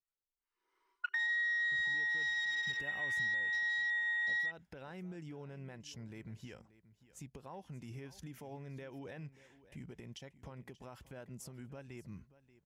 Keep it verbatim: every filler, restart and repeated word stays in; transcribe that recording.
kontrolliert wird mit der Außenwelt. Etwa drei Millionen Menschen leben hier. Sie brauchen die Hilfslieferungen der U N, die über den Checkpoint gebracht werden, zum Überleben.